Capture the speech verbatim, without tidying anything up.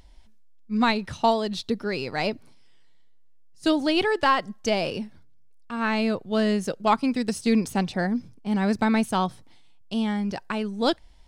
my college degree, right? So later that day, I was walking through the student center and I was by myself and I looked